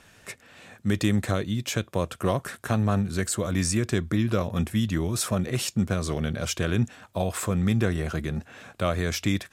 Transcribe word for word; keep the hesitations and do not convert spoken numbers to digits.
Mit dem K I-Chatbot Grok kann man sexualisierte Bilder und Videos von echten Personen erstellen, auch von Minderjährigen. Daher steht